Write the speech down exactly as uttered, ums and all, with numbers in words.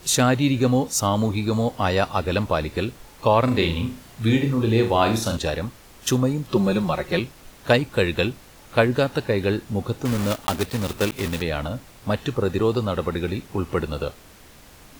ശാരീരികമോ സാമൂഹികമോ ആയ അകലം പാലിക്കൽ, ക്വാറന്റൈനിംഗ്, വീടിനുള്ളിലെ വായുസഞ്ചാരം, ചുമയും തുമ്മലും മറയ്ക്കൽ, കൈ കഴുകൽ, കഴുകാത്ത കൈകൾ മുഖത്തുനിന്ന് അകറ്റി നിർത്തൽ എന്നിവയാണ് മറ്റ് പ്രതിരോധ നടപടികളിൽ ഉൾപ്പെടുന്നത്.